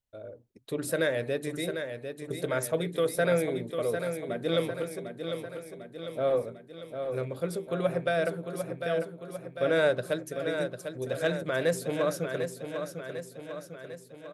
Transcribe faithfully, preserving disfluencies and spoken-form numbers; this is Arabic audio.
طول سنه اعدادي دي سنه اعدادي كنت مع اصحابي بتوع الثانوي وخلاص. بعدين لما خلصوا بعدين لما خلصوا بعدين لما اه لما خلصوا كل واحد بقى راح كل واحد بقى كل واحد بقى وانا دخلت وانا دخلت ودخلت مع ناس هم اصلا كانوا هم اصلا ناس هم اصلا ناس هم